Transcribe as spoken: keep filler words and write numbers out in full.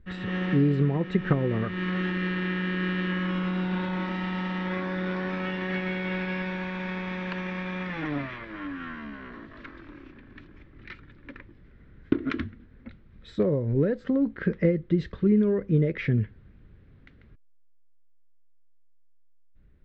is multicolor. So let's look at this cleaner in action.